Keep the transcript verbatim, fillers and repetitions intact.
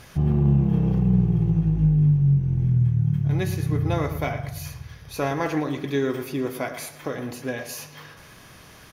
And this is with no effects. So imagine what you could do with a few effects put into this.